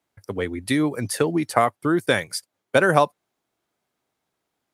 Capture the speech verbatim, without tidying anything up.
the way we do until we talk through things. BetterHelp